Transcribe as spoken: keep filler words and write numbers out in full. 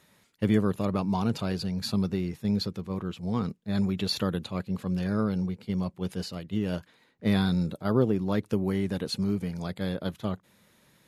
have you ever thought about monetizing some of the things that the voters want? And we just started talking from there, and we came up with this idea. And I really like the way that it's moving. Like I, I've talked